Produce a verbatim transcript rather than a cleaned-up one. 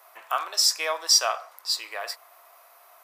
I'm going to scale this up so you guys